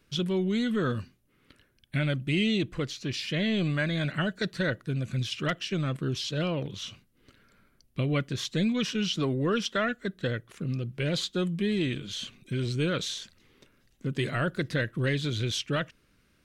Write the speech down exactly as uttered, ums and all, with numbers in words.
of a weaver, and a bee puts to shame many an architect in the construction of her cells. But what distinguishes the worst architect from the best of bees is this, that the architect raises his structure